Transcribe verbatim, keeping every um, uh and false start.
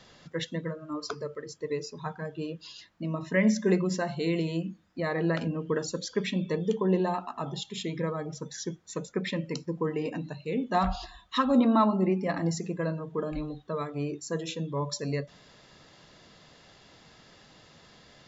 ಪ್ರಶ್ನೆಗಳನ್ನು ನಾವು ಸಿದ್ಧಪಡಿಸ್ತೇವೆ. ಸೊ ಹಾಗಾಗಿ ನಿಮ್ಮ ಫ್ರೆಂಡ್ಸ್ಗಳಿಗೂ ಸಹ ಹೇಳಿ, ಯಾರೆಲ್ಲ ಇನ್ನೂ ಕೂಡ ಸಬ್ಸ್ಕ್ರಿಪ್ಷನ್ ತೆಗೆದುಕೊಳ್ಳಿಲ್ಲ ಆದಷ್ಟು ಶೀಘ್ರವಾಗಿ ಸಬ್ಸ್ಕ್ರಿಪ್ ಸಬ್ಸ್ಕ್ರಿಪ್ಷನ್ ತೆಗೆದುಕೊಳ್ಳಿ ಅಂತ ಹೇಳ್ತಾ, ಹಾಗೂ ನಿಮ್ಮ ಒಂದು ರೀತಿಯ ಅನಿಸಿಕೆಗಳನ್ನು ಕೂಡ ನೀವು ಮುಕ್ತವಾಗಿ ಸಜೆಷನ್ ಬಾಕ್ಸಲ್ಲಿ